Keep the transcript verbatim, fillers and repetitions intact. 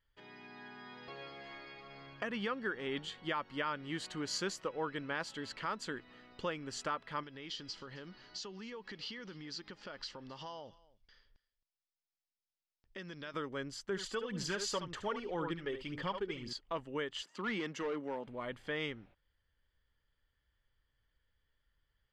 At a younger age, Jaap Jan used to assist the organ master's concert, playing the stop combinations for him so Leo could hear the music effects from the hall. In the Netherlands, there, there still, still exist some twenty organ-making companies, of which three enjoy worldwide fame.